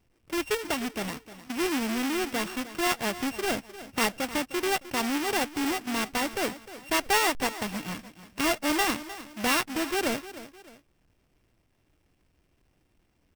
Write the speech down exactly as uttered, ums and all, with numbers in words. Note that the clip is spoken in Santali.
ᱴᱤᱯᱷᱤᱱ ᱛᱟᱦᱮᱸ ᱠᱟᱱᱟ ᱡᱮ ᱧᱮᱧᱮᱞᱤᱭᱟᱹ ᱡᱟᱦᱟᱸ ᱠᱚᱣᱟᱜ ᱚᱯᱷᱤᱥ ᱨᱮ ᱯᱷᱟᱨᱪᱟᱼᱯᱷᱟᱨᱪᱤ ᱨᱮᱭᱟᱜ ᱠᱟᱹᱢᱤᱦᱚᱨᱟ ᱛᱤᱱᱟᱹᱜ ᱱᱟᱯᱟᱭ ᱛᱮ ᱥᱟᱯᱲᱟᱣ ᱟᱠᱟᱫ ᱛᱟᱦᱮᱸᱜᱼᱟ ᱟᱨ ᱚᱱᱟ ᱫᱟᱜ ᱵᱮᱜᱚᱨᱮ